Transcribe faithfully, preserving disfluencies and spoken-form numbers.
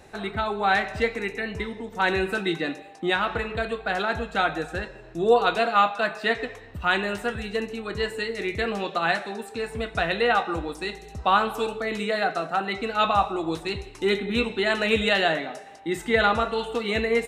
लिखा हुआ है check return due to financial reason. यहाँ पर इनका जो पहला जो चार्जेस है वो अगर आपका चेक फाइनेंशियल रीजन की वजह से रिटर्न होता है तो उस केस में पहले आप लोगों से पाँच सौ रुपये लिया जाता था, लेकिन अब आप लोगों से एक भी रुपया नहीं लिया जाएगा। इसके अलावा दोस्तों ये नए